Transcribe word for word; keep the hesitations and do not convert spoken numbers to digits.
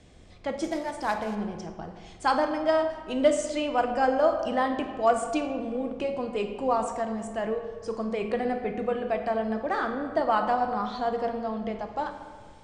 ఖచ్చితంగా స్టార్ట్ అయిందనే చెప్పాలి. సాధారణంగా ఇండస్ట్రీ వర్గాల్లో ఇలాంటి పాజిటివ్ మూడ్కే కొంత ఎక్కువ ఆస్కారం ఇస్తారు. సో కొంత ఎక్కడైనా పెట్టుబడులు పెట్టాలన్నా కూడా అంత వాతావరణం ఆహ్లాదకరంగా ఉంటే తప్ప